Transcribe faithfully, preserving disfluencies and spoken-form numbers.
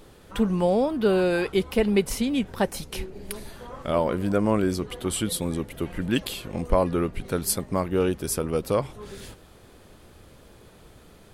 Tout le monde euh, et quelle médecine ils pratiquent? Alors évidemment, les hôpitaux sud sont des hôpitaux publics. On parle de l'hôpital Sainte-Marguerite et Salvatore.